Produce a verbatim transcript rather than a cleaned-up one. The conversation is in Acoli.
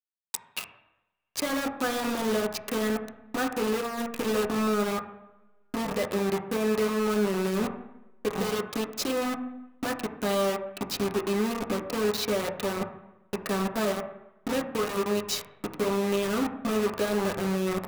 Cal apaya me loc ken ma kilwongo ki leb munu ni The Independent Monument obedo tic cing ma kipero kicibo inyim otel Sheraton i Kampala me kwoyo wic kuom nino ma Uganda omiyo